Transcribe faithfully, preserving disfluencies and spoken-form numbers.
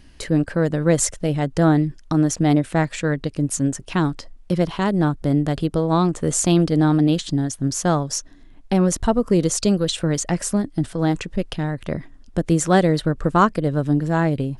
to incur the risk they had done on this manufacturer Dickinson's account, if it had not been that he belonged to the same denomination as themselves, and was publicly distinguished for his excellent and philanthropic character. But these letters were provocative of anxiety.